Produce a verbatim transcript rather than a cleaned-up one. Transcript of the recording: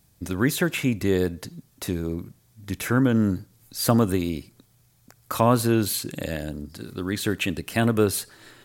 The research he did to determine some of the causes and the research into cannabis